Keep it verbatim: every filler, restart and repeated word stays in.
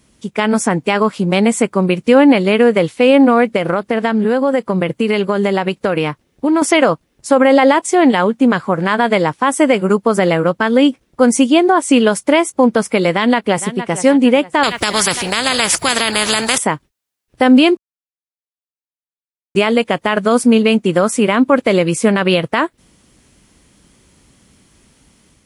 mexicano Santiago Jiménez se convirtió en el héroe del Feyenoord de Rotterdam luego de convertir el gol de la victoria, uno cero, sobre la Lazio en la última jornada de la fase de grupos de la Europa League, consiguiendo así los tres puntos que le dan la clasificación directa a octavos de final a la escuadra neerlandesa. También Mundial de Qatar dos mil veintidós irán por televisión abierta.